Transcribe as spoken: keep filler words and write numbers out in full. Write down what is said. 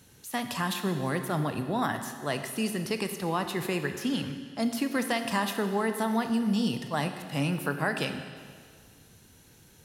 percent cash rewards on what you want, like season tickets to watch your favorite team, and two percent cash rewards on what you need, like paying for parking.